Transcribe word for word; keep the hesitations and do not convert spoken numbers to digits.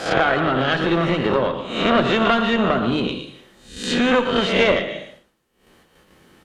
しか今流しておりませんけど、今順番順番に収録として